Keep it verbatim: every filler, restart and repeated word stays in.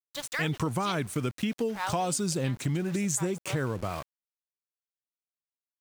and provide for the people, causes, and communities they care about.